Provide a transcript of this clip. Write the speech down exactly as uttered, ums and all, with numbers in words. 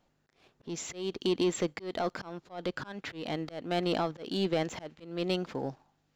He said it is a good outcome for the country and that many of the events had been meaningful.